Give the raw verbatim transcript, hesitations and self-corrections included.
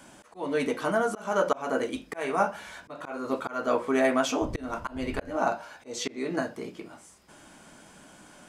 服を脱いで必ず肌と肌でいっかいは、まあ、体と体を触れ合いましょうっていうのがアメリカでは主流になっていきます。